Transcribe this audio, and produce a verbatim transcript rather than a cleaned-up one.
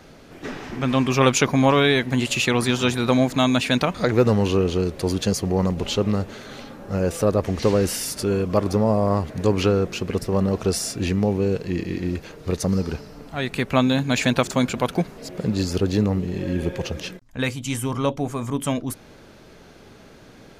Będą dużo lepsze humory, jak będziecie się rozjeżdżać do domów na, na święta? Tak, wiadomo, że, że to zwycięstwo było nam potrzebne. Strata punktowa jest bardzo mała, dobrze przepracowany okres zimowy i, i wracamy do gry. A jakie plany na święta w Twoim przypadku? Spędzić z rodziną i, i wypocząć. Lechici z urlopów wrócą u...